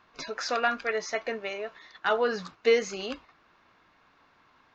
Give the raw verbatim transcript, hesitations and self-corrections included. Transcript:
took so long for the second video. I was busy.